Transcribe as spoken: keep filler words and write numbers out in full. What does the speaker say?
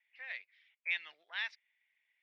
Okay. And the last